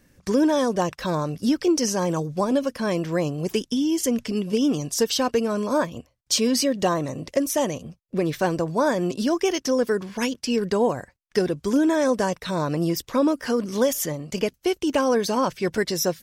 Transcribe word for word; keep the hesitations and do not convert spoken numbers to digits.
Blue Nile dot com, you can design a one-of-a-kind ring with the ease and convenience of shopping online. Choose your diamond and setting. When you find the one, you'll get it delivered right to your door. Go to Blue Nile dot com and use promo code LISTEN to get fifty dollars off your purchase of